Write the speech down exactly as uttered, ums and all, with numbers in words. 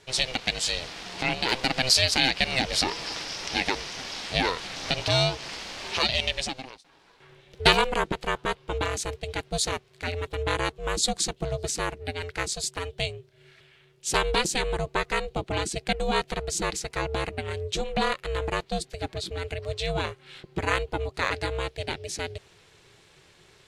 intervensi. Kalau nggak intervensi, saya yakin nggak bisa. Ya kan? Ya, tentu hal ini bisa berhasil. Dalam rapat-rapat pembahasan tingkat pusat, Kalimantan Barat masuk sepuluh besar dengan kasus stunting. Sambas yang merupakan populasi kedua terbesar sekalbar dengan jumlah enam ratus tiga puluh sembilan ribu jiwa. Peran pemuka agama tidak bisa di